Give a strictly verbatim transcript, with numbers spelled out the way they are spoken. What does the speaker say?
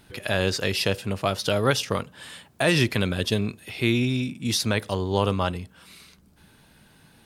as a chef in a five-star restaurant. As you can imagine, he used to make a lot of money.